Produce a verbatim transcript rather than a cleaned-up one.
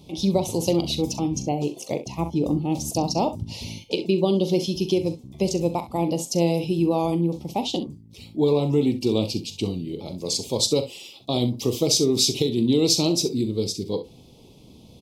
Thank you, Russell, so much for your time today. It's great to have you on How to Start Up. It'd be wonderful if you could give a bit of a background as to who you are and your profession. Well, I'm really delighted to join you. I'm Russell Foster. I'm Professor of Circadian Neuroscience at the University of Oxford.